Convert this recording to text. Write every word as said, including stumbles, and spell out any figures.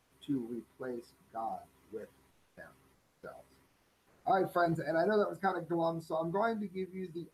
to replace God with themselves. All right, friends, and I know that was kind of glum, so I'm going to give you the